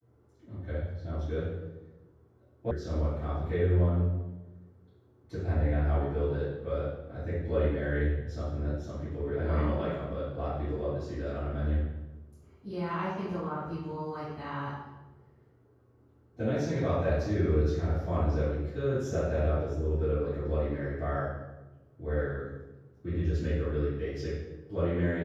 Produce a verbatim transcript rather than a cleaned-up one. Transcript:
Okay, sounds good. Well, it's a somewhat complicated one, depending on how we build it, but I think Bloody Mary is something that some people really, I know you don't like them, but a lot of people love to see that on a menu. The nice thing about that too, it's kind of fun, is that we could set that up as a little bit of like a Bloody Mary bar, where we could just make a really basic Bloody Mary